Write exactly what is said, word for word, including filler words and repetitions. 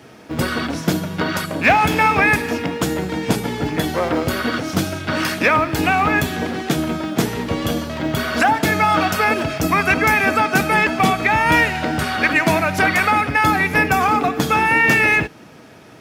You know it. You know it. Jackie Robinson was the greatest of the baseball game. If you want to check him out now, he's in the Hall of Fame.